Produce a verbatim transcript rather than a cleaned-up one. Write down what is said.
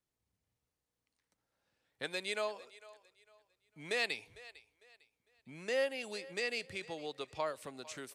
And then, you know, many, many, we, many people will depart from the truth